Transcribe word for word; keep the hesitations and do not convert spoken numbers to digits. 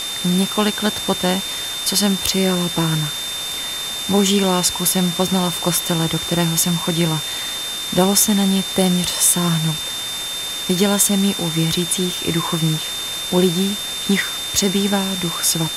Několik let poté, co jsem přijala Pána. Boží lásku jsem poznala v kostele, do kterého jsem chodila. Dalo se na ní téměř sáhnout. Viděla jsem ji u věřících i duchovních, u lidí, v nich přebývá Duch Svatý.